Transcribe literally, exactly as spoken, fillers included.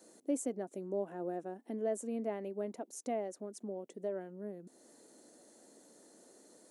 They said nothing more, however, and Leslie and Annie went upstairs once more to their own room.